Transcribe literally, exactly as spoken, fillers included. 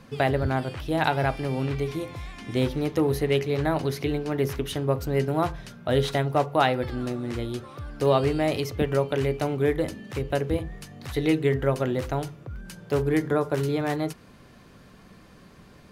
पहले बना रखी है। अगर आपने वो नहीं देखी देखनी है तो उसे देख लेना, उसकी लिंक मैं डिस्क्रिप्शन बॉक्स में दे दूँगा और इस टाइम को आपको आई बटन में मिल जाएगी। तो अभी मैं इस पर ड्रॉ कर लेता हूँ ग्रिड पेपर पे। तो चलिए ग्रिड ड्रॉ कर लेता हूँ। तो ग्रिड ड्रॉ कर लिया मैंने।